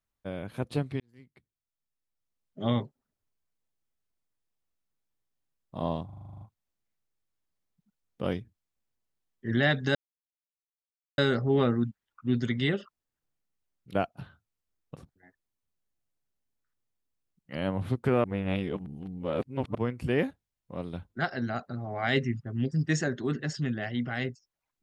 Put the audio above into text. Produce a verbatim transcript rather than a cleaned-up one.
آه، خد تشامبيونز ليج. اه. اه. طيب. اللاعب ده هو رود... رودريجير. لا. يعني المفروض كده يعني نقطة بوينت ليا ولا؟ لا لا، هو عادي، انت ممكن تسأل تقول اسم اللعيب عادي.